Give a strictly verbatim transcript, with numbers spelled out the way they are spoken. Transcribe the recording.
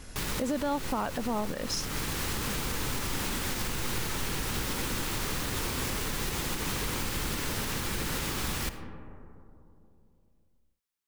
Isabel thought of all this.